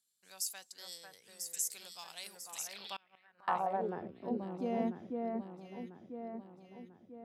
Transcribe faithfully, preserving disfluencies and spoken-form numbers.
oss för att vi, vi skulle vara ihop längre. Och, och, och, och, och, och, och, och, och, och, och,